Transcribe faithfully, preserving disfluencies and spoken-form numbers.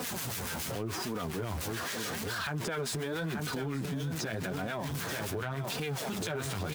얼후라고요. 한자로 쓰면은 돌 이자에다가요 오랑캐 호자를 써가지고